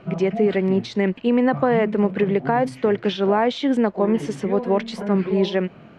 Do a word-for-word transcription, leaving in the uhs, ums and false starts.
где-то ироничны. Именно поэтому привлекают столько желающих знакомиться с его творчеством ближе.